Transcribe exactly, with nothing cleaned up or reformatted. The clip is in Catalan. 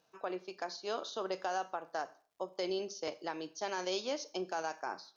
qualificació sobre cada apartat, obtenint-se la mitjana d'elles en cada cas.